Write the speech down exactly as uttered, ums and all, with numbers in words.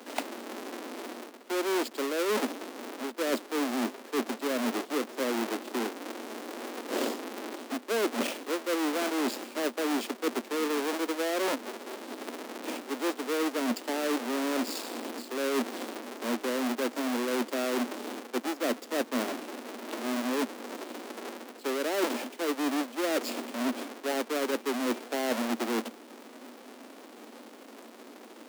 Failures to load and gas breathing could damage it. He'll tell you the truth. Important. Everybody wonders how far you should put the trailer into the water. If it's avoid on tide, ramps, slope, okay, you got kind of low tide, but these got Teflon on it. So what I try to do, these jets, walk right up in the